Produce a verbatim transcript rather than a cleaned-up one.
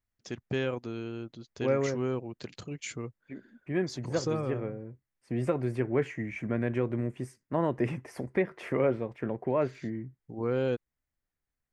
t'es le père de, de tel Ouais, ouais. joueur ou tel truc, tu vois. Puis, puis même, c'est C'est pour bizarre ça. de se dire, euh, euh, c'est bizarre de se dire, ouais, je suis, je suis le manager de mon fils. Non, non, t'es, t'es son père, tu vois, genre, tu l'encourages, tu... Ouais,